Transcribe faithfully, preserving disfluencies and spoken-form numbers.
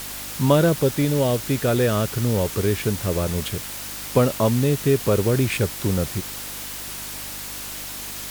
મારા પતિનું આવતીકાલે આંખનું ઓપરેશન થવાનું છે, પણ અમને તે પરવડી શકતું નથી.